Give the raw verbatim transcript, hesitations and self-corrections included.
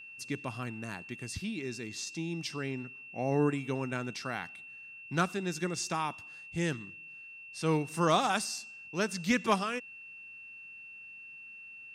Let's get behind that because he is a steam train already going down the track. Nothing is going to stop him. So for us, let's get behind